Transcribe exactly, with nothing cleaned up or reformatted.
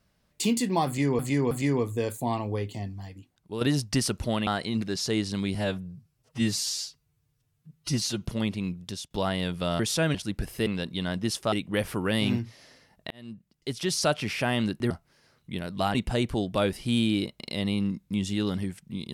tinted my view of view of view of the final weekend, maybe. Well, it is disappointing. Uh, into the season, we have this disappointing display of uh, so much pathetic that, you know, this fake refereeing, mm. and it's just such a shame that there are, you know, large people both here and in New Zealand who've, you